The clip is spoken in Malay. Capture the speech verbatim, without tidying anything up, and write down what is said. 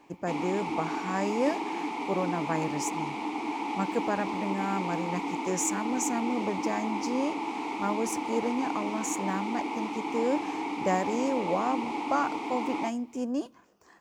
daripada bahaya coronavirus ni. Maka para pendengar, marilah kita sama-sama berjanji bahawa sekiranya Allah selamatkan kita dari wabak covid sembilan belas ni,